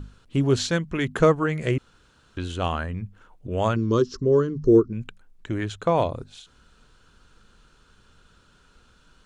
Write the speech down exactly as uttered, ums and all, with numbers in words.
He was simply covering a design, one much more important to his cause.